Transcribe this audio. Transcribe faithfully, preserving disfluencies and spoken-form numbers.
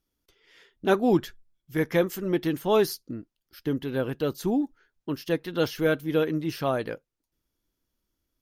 Na gut, wir kämpfen mit den Fäusten, stimmte der Ritter zu und steckte das Schwert wieder in die Scheide.